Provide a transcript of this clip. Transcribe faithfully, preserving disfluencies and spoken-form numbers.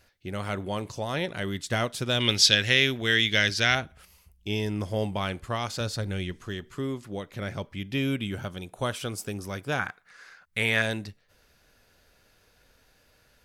You know, had one client, I reached out to them and said, hey, where are you guys at in the home buying process? I know you're pre-approved. What can I help you do? Do you have any questions? Things like that. And